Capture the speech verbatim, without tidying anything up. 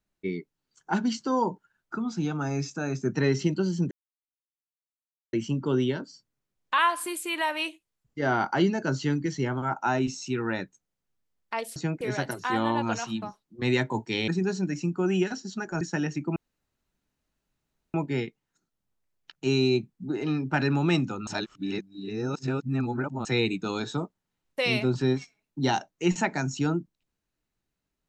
Eh, ¿has visto, cómo se llama esta, este, trescientos sesenta y cinco días? Ah, sí, sí, la vi. Ya, hay una canción que se llama I See Red. I See Esa Red. Ah, no la canción así, conozco. media coqueta. trescientos sesenta y cinco días es una canción que sale así como, como que eh, en- para el momento, ¿no? Sale el video, se tiene nombre, conocer y todo eso. Sí. Entonces, ya, esa canción